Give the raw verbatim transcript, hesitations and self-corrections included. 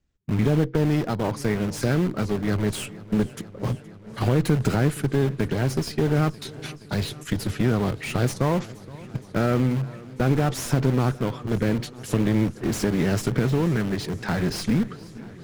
Wieder mit Benny, aber auch Sängerin Sam. Also wir haben jetzt mit heute drei Viertel der Gleises hier gehabt. Eigentlich viel zu viel, aber scheiß drauf. Ähm, dann gab's, hatte Marc noch eine Band, von denen ist er die erste Person, nämlich Title Sleep.